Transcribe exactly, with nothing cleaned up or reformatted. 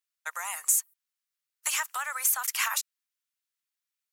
brands. They have buttery soft cash